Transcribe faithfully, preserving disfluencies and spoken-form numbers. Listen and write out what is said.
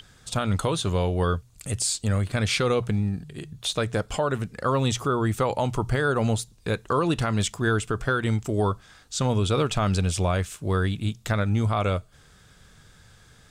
His time in Kosovo, where it's, you know, he kind of showed up, and it's like that part of it early in his career where he felt unprepared, almost at early time in his career has prepared him for some of those other times in his life where he, he kind of knew how to